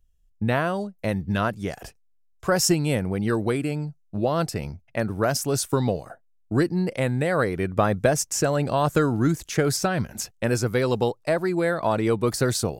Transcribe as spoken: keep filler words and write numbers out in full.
Now and not yet. Pressing in when you're waiting, wanting, and restless for more. Written and narrated by best-selling author Ruth Cho Simons and is available everywhere audiobooks are sold.